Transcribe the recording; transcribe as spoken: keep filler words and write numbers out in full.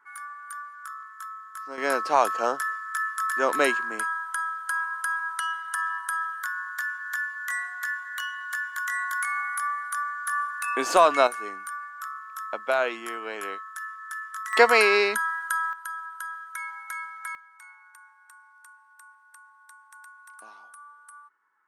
I'm not gonna talk, huh? Don't make me. We saw nothing. About a year later. Come here!